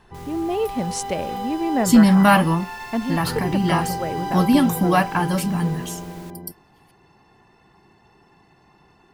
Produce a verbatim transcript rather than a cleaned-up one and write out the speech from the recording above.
Sin embargo, las Carilas podían jugar a dos bandas.